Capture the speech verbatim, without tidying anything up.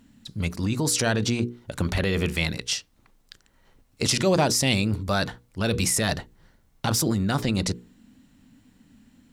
make legal strategy a competitive advantage. It should go without saying, but let it be said, absolutely nothing into